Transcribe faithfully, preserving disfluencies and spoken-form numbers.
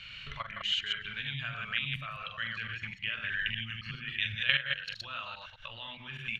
part of your script, and then you have a main file that brings everything together, and you include it in there as well, along with the